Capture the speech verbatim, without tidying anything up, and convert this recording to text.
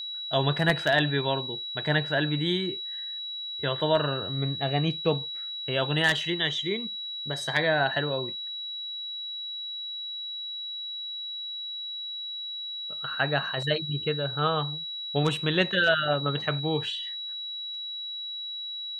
او مكانك في قلبي برضه، مكانك في قلبي دي يعتبر من اغاني التوب. هي اغنيه عشرين عشرين بس حاجه حلوه قوي. حاجه حزيني كده ها، ومش من اللي انت ما بتحبوش.